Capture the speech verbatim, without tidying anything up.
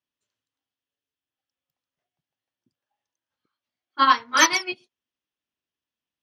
Hi, my name is